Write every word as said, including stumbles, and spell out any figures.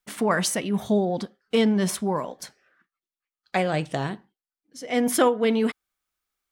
force that you hold in this world. I like that. And so when you